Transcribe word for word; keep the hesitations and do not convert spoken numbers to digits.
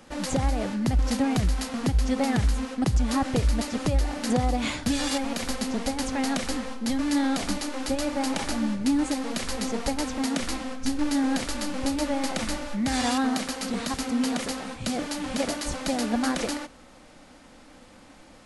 Daddy, make you dance, make you dance, make you happy, make you feel it. Daddy, music is your best friend, you know, baby. Music is your best friend, you know, baby. Night on, you have the music, hit it, hit it, feel the magic.